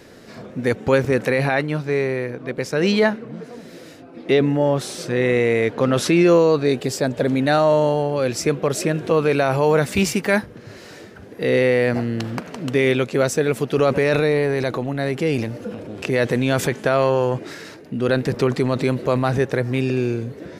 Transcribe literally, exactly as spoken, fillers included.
Después de tres años de, de pesadilla, hemos eh, conocido de que se han terminado el cien por ciento de las obras físicas eh, de lo que va a ser el futuro A P R de la comuna de Keilen, que ha tenido afectado durante este último tiempo a más de tres mil